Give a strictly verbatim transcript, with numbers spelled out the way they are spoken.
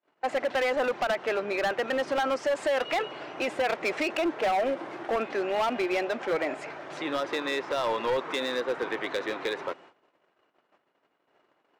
La Secretaría de Salud para que los migrantes venezolanos se acerquen y certifiquen que aún continúan viviendo en Florencia. Si no hacen esa o no tienen esa certificación, ¿qué les pasa?